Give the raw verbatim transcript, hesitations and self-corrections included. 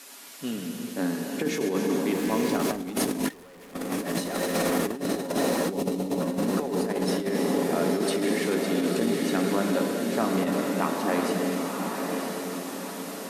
嗯嗯，这是我努力的方向。但与此同时，我也在想，如果我们能够在一些呃，尤其是设计真理相关的上面打下一些